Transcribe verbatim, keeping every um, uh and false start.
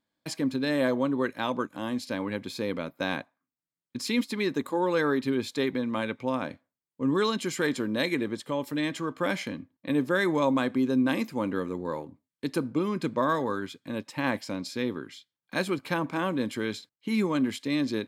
Ask him today, I wonder what Albert Einstein would have to say about that. It seems to me that the corollary to his statement might apply. When real interest rates are negative, it's called financial repression, and it very well might be the ninth wonder of the world. It's a boon to borrowers and a tax on savers. As with compound interest, he who understands it